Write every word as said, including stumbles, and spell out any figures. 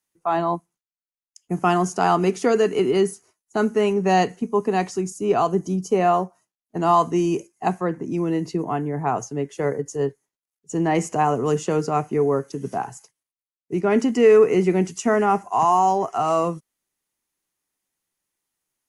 final, your final style. Make sure that it is something that people can actually see all the detail and all the effort that you went into on your house. So make sure it's a it's a nice style that really shows off your work to the best. What you're going to do is you're going to turn off all of